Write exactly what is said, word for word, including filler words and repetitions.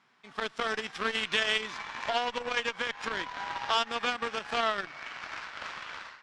For thirty-three days, all the way to victory on November the third.